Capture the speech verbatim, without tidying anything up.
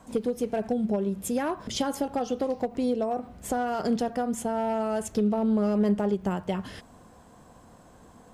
instituții precum poliția și astfel cu ajutorul copiilor să încercăm să schimbăm mentalitatea.